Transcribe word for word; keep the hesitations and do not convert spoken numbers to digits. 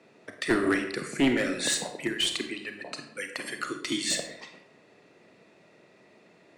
Active rate of females appears to be limited by difficulties